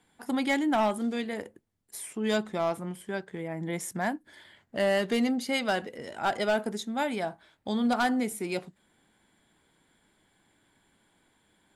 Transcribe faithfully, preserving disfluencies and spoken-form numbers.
aklıma geldiğinde ağzım böyle suya akıyor, ağzımın suyu akıyor yani resmen. Ee, benim şey var, e, ev arkadaşım var ya, onun da annesi yapıp